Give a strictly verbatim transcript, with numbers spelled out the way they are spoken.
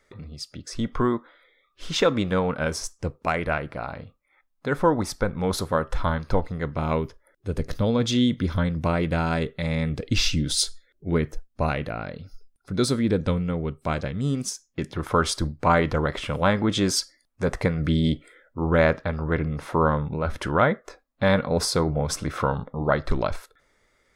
and he speaks Hebrew, he shall be known as the Baidai guy. Therefore, we spent most of our time talking about the technology behind Baidai and the issues with Baidai. For those of you that don't know what Baidai means, it refers to bidirectional languages that can be read and written from left to right, and also mostly from right to left.